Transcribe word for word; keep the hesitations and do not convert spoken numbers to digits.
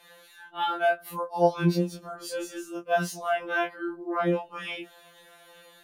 Uh, that, for all intents and purposes, is the best linebacker right away.